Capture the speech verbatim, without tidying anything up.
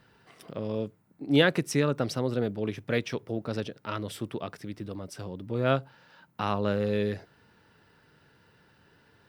Uh, nejaké ciele tam samozrejme boli, že prečo poukázať, že áno, sú tu aktivity domáceho odboja, ale